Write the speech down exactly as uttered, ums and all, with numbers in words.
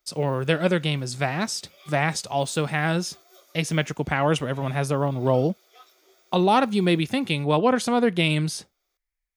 or their other game is Vast. Vast also has asymmetrical powers where everyone has their own role. A lot of you may be thinking, well, what are some other games